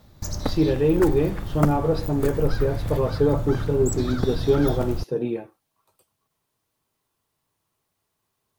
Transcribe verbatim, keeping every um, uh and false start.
Cirerer i noguer són arbres també apreciats per la seva fusta d'utilització en ebenisteria.